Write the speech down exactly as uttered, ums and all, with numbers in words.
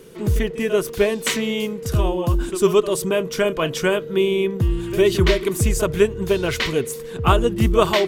Fehlt dir das Benzin, Trauer, so wird aus Mem Tramp ein Tramp-Meme. Welche Wack-M Cs erblinden, wenn er spritzt? Alle, die behaupten,